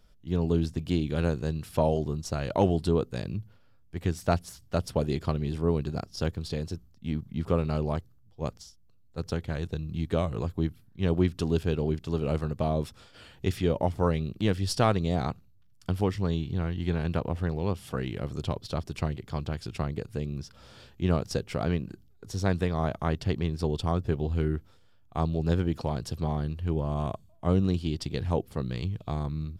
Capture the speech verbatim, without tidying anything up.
you're going to lose the gig. I don't then fold and say, oh, we'll do it then, because that's that's why the economy is ruined in that circumstance. It, you you've got to know, like, well, that's that's okay. Then you go. Like we've you know we've delivered, or we've delivered over and above. If you're offering, you know, if you're starting out, unfortunately, you know, you're going to end up offering a lot of free over the top stuff to try and get contacts, to try and get things, you know, et cetera. I mean, it's the same thing. I I take meetings all the time with people who um will never be clients of mine, who are only here to get help from me. Um,